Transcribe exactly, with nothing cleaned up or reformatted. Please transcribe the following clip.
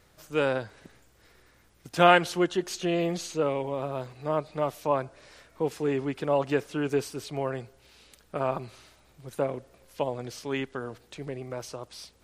The, the time switch exchange, so uh, not not fun. Hopefully we can all get through this this morning um, without falling asleep or too many mess ups.